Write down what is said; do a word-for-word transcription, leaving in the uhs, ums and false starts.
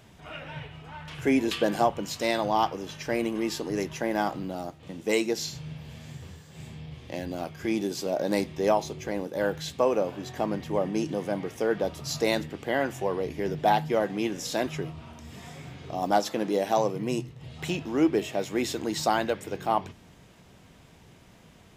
Creed has been helping Stan a lot with his training recently. They train out in uh, in Vegas, and uh, Creed is, uh, and they they also train with Eric Spoto, who's coming to our meet November third. That's what Stan's preparing for right here, the backyard meet of the century. Um, that's going to be a hell of a meet. Pete Rubish has recently signed up for the comp.